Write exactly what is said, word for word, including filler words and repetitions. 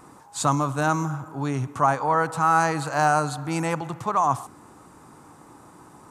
Some of them we prioritize as being able to put off.